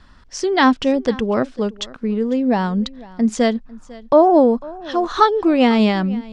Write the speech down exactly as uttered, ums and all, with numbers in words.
Soon after, the dwarf looked greedily round and said, "Oh, how hungry I am!